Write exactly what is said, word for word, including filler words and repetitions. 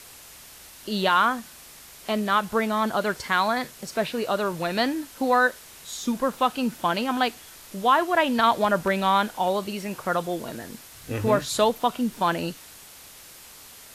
yeah, and not bring on other talent, especially other women who are super fucking funny. I'm like, why would I not want to bring on all of these incredible women mm-hmm. who are so fucking funny?